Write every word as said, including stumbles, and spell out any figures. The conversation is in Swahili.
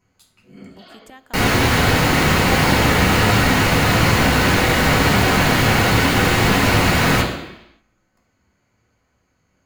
Ukitaka